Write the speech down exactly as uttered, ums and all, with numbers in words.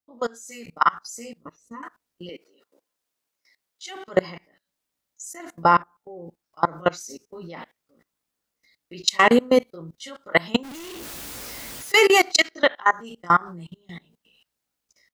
तो मुझसे बाप से बरसा लेते हो। चुप रहकर सिर्फ बाप को और बरसे को याद करो। पिछाड़ी में तुम चुप रहेंगे, फिर ये चित्र आदि काम नहीं आएंगे।